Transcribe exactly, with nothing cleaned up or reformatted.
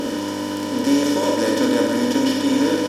Die Vorblätter der Blütenstiele